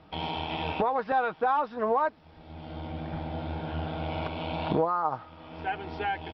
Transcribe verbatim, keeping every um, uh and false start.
What was that, a thousand and what? Wow. Seven seconds.